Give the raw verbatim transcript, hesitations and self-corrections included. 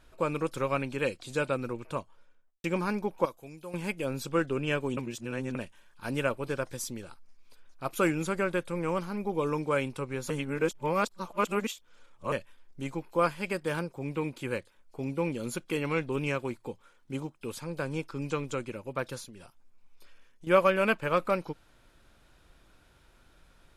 관으로 들어가는 길에 기자단으로부터 지금 한국과 공동 핵 연습을 논의하고 있는 물신은 아니라고 대답했습니다. 앞서 윤석열 대통령은 한국 언론과의 인터뷰에서 미국과 핵에 대한 공동 기획, 공동 연습 개념을 논의하고 있고 미국도 상당히 긍정적이라고 밝혔습니다. 이와 관련해 백악관 국